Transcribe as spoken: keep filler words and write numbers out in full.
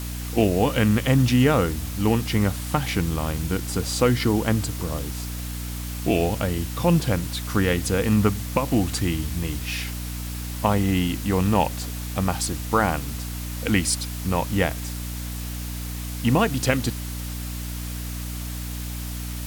Or an N G O launching a fashion line that's a social enterprise. Or a content creator in the bubble tea niche, that is you're not a massive brand, at least not yet. You might be tempted